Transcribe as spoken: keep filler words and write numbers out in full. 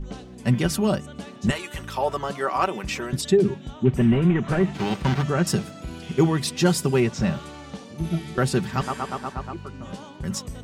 And guess what? Now you can call them on your auto insurance too with the Name Your Price tool from Progressive. It works just the way it sounds. Progressive Health Insurance